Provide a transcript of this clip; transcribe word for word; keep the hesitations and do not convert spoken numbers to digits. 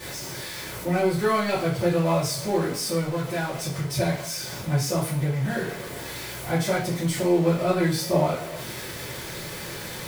When I was growing up, I played a lot of sports, so I worked out to protect myself from getting hurt. I tried to control what others thought